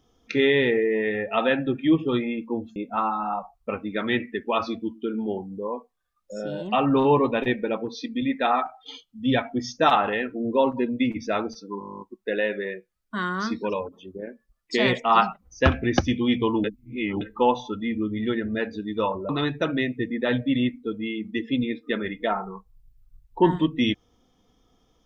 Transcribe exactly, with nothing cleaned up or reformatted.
che avendo chiuso i confini a praticamente quasi tutto il mondo, eh, sì. a loro darebbe la possibilità di acquistare un Golden Visa, queste sono tutte leve ah. psicologiche, che certo. ha sempre istituito lui, il costo di due milioni e mezzo di dollari. Fondamentalmente ti dà il diritto di definirti americano, con ah. tutti